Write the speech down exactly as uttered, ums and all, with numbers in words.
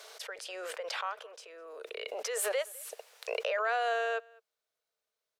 experts you've been talking to, does this era